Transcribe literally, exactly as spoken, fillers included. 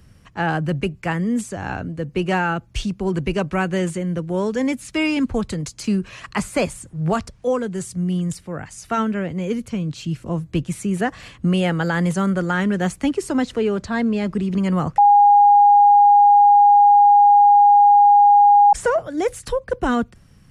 Uh, the big guns, um, the bigger people, the bigger brothers in the world. And it's very important to assess what all of this means for us. Founder and editor-in-chief of Bhekisisa, Mia Malan, is on the line with us. Thank you so much for your time, Mia. Good evening and welcome. So let's talk about